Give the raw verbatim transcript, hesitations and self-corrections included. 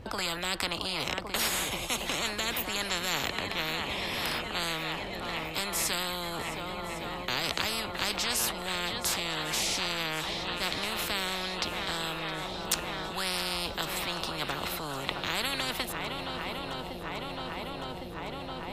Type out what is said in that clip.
I'm not gonna eat it. And that's the end of that, okay? Um, and so I, I, I just want to share that newfound um, way of thinking about food. I don't know if it's, I don't know, I don't know if it's, I don't know, I don't know if it's, I don't know.